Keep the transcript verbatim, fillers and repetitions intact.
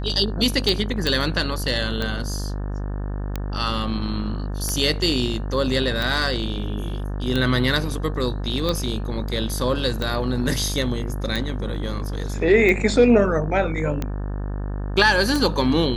Viste que hay gente que se levanta, no sé, a las siete um, y todo el día le da y, y en la mañana son súper productivos y como que el sol les da una energía muy extraña, pero yo no soy así. Sí, es que eso es lo normal, digamos. Claro, eso es lo común.